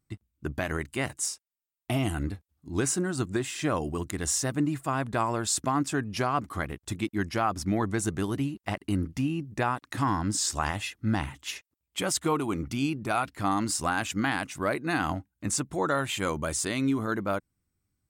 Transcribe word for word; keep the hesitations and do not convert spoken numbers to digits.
the better it gets. And listeners of this show will get a seventy-five dollars sponsored job credit to get your jobs more visibility at Indeed.com slash match. Just go to Indeed.com slash match right now and support our show by saying you heard about